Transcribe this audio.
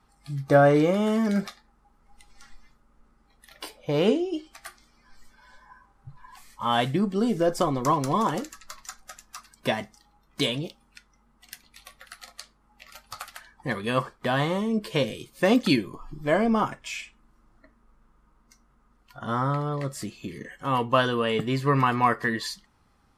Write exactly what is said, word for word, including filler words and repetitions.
Diane K? I do believe that's on the wrong line. God dang it. There we go. Diane K. Thank you very much. Uh, let's see here. Oh, by the way, these were my markers